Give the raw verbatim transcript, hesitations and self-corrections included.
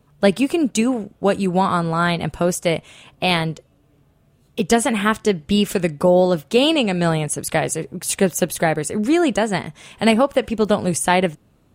Like, you can do what you want online and post it, and it doesn't have to be for the goal of gaining a million subscribers. Subscribers. It really doesn't. And I hope that people don't lose sight of